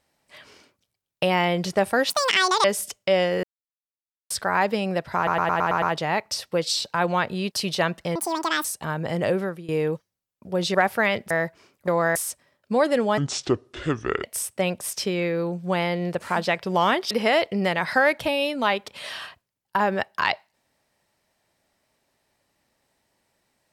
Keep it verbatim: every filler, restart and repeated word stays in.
And the first thing I noticed is describing the project, which I want you to jump into and give us um, an overview, was your reference for your more than once to pivot, thanks to when the project launched, it hit, and then a hurricane. Like, um, I